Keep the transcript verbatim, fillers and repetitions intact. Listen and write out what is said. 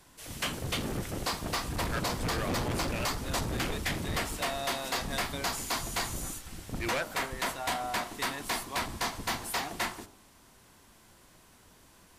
We're almost done. There is a helpers. The what? There is a fitness one.